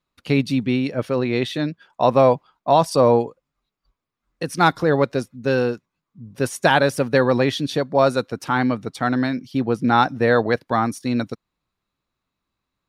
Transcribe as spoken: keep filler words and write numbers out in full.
K G B affiliation, although also it's not clear what the the the status of their relationship was at the time of the tournament. He was not there with Bronstein at the